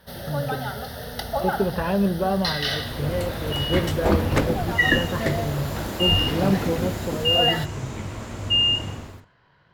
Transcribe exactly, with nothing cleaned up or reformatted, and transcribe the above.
كنت بتعامل بقى مع الاسماك والزبده والحاجات دي كلها تحت الفوق، كلها مكونات صغيره جدا.